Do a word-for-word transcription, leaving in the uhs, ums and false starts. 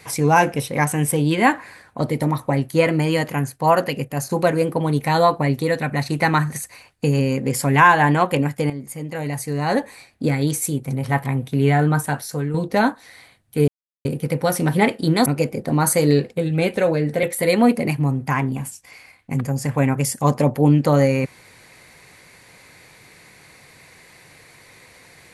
ciudad que llegas enseguida, o te tomas cualquier medio de transporte que está súper bien comunicado a cualquier otra playita más eh, desolada, ¿no? Que no esté en el centro de la ciudad, y ahí sí tenés la tranquilidad más absoluta que, que te puedas imaginar, y no sino que te tomás el, el metro o el tren extremo y tenés montañas. Entonces, bueno, que es otro punto de